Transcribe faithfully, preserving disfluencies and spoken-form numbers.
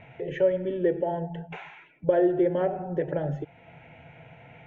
Joinville-le-Pont, Val-de-Marne de Francia.